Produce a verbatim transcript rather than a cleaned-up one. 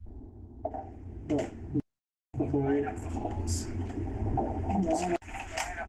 Line up the holes.